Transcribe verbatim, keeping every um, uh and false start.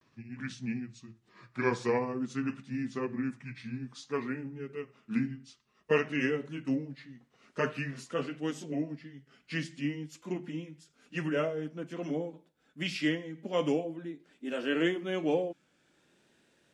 И ресницы, красавица или птица, обрывки чик, скажи мне это лиц, портрет летучий, каких, скажи, твой случай, частиц, крупиц являет натюрморт, вещей, плодовли и даже рыбный лов.